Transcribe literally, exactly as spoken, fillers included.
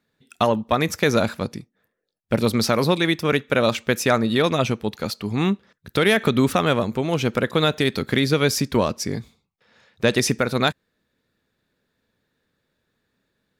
alebo panické záchvaty. Preto sme sa rozhodli vytvoriť pre vás špeciálny diel nášho podcastu hm, ktorý ako dúfame vám pomôže prekonať tieto krízové situácie. Dajte si preto na